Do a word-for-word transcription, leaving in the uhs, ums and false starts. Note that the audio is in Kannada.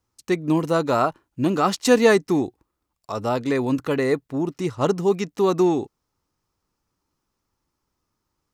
ತೆಗ್ದ್ ನೋಡ್ದಾಗ ನಂಗ್ ಆಶ್ಚರ್ಯ ಆಯ್ತು. ಅದಾಗ್ಲೇ ಒಂದ್ಕಡೆ ಪೂರ್ತಿ ಹರ್ದ್ಹೋಗಿತ್ತು ಅದು!